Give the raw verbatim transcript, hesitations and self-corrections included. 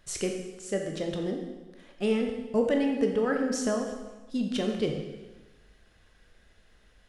"Skip," said the gentleman, and, opening the door himself, he jumped in.